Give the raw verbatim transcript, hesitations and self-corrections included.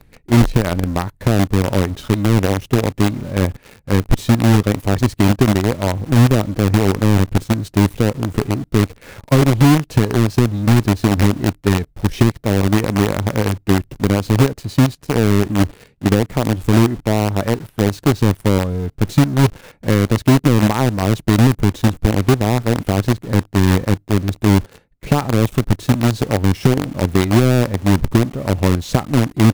interne magtkampe og intriger, hvor en stor del af, af partiet rent faktisk endte med at udvandre herunder partiets stifter Uffe Elbæk. Og i det hele taget, så lignede det simpelthen et uh, projekt, der var mere og mere uh, dødt. Men altså her til sidst uh, i, i valgkammernes forløb, der har alt flasket sig for uh, partiet. Uh, der skete noget meget, meget spændende på et tidspunkt, og det var rent faktisk, at, uh, at uh, det stod klart også for partiets organisation og vælgere, at vi er begyndt at holde sammen